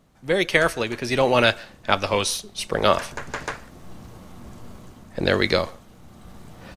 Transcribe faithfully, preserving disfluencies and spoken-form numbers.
very carefully because you don't want to have the hose spring off. And there we go.